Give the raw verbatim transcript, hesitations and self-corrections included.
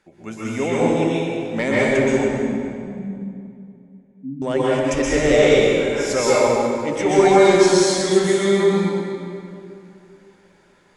Was the only mandatory like today. So enjoy this review.